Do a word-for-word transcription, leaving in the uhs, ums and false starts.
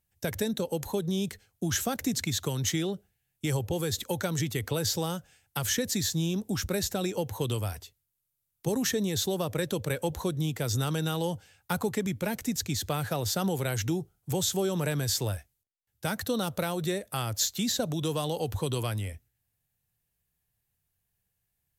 tak tento obchodník už fakticky skončil, jeho povesť okamžite klesla a všetci s ním už prestali obchodovať. Porušenie slova preto pre obchodníka znamenalo, ako keby prakticky spáchal samovraždu vo svojom remesle. Takto na pravde a cti sa budovalo obchodovanie.